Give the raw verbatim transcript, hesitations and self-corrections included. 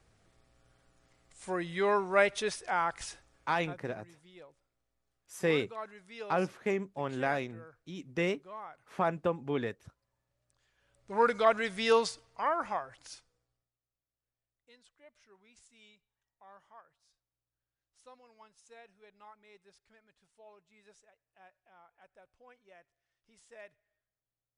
For your righteous acts ha incrat. C'est Alfheim Online i de Phantom Bullet. The Word of God reveals our hearts. In Scripture, we see our hearts. Someone once said, who had not made this commitment to follow Jesus at, at, uh, at that point yet, he said,